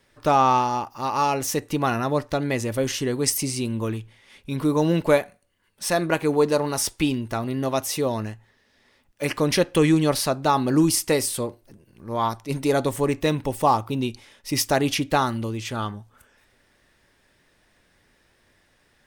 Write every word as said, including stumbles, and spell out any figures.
al settimana, una volta al mese fai uscire questi singoli in cui comunque sembra che vuoi dare una spinta, un'innovazione. E il concetto Junior Saddam lui stesso lo ha tirato fuori tempo fa, quindi si sta ricitando, diciamo.